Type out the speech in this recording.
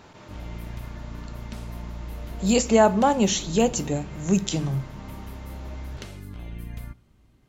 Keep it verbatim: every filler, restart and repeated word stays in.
если обманешь я тебя выкину